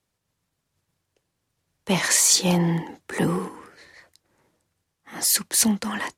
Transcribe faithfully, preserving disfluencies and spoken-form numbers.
Persienne blues, un soupçon dans la